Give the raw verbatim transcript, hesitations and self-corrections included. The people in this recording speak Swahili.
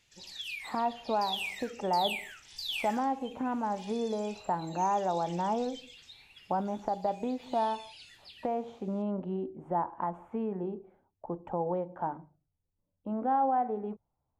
haswa Cyclades, samaki kama vile sangara wa Nile wamesababisha speshi nyingi za asili kutoweka. Ingawa lili